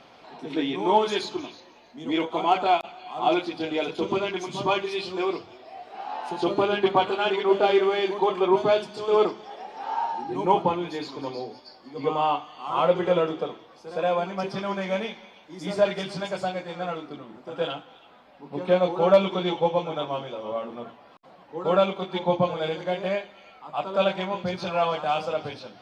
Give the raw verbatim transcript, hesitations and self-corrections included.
ఇట్లా ఎన్నో చేసుకున్నాం. మీరు ఒక్క మాట ఆలోచించండి. అలా చొప్పదండి మున్సిపాలిటీ చేసింది ఎవరు? చొప్పదండి పట్టణానికి నూట ఇరవై ఐదు కోట్ల రూపాయలు ఇచ్చింది ఎవరు? ఎన్నో పనులు చేసుకున్నాము. ఇక మా ఆడబిడ్డలు అడుగుతారు, సరే అవన్నీ మంచిగానే ఉన్నాయి కానీ ఈసారి గెలిచినాక సంగతి ఏందని అడుగుతున్నాం. అంతేనా? ముఖ్యంగా కోడళ్ళు కొద్దిగా కోపంగా ఉన్నారు మా మీద. వాడున్నారు కోడళ్ళు కొద్దిగా కోపంగా ఉన్నారు. ఎందుకంటే అత్తలకేమో పెన్షన్ రావట్టే, ఆసరా పెన్షన్.